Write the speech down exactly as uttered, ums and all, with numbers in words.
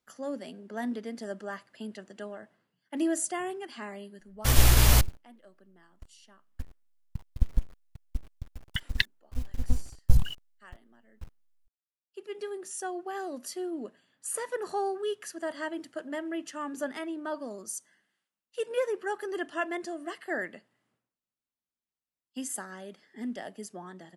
clothing blended into the black paint of the door, and he was staring at Harry with wide eyes and open-mouthed shock. "Bollocks," Harry muttered. He'd been doing so well, too. Seven whole weeks without having to put memory charms on any muggles. He'd nearly broken the departmental record. He sighed and dug his wand out of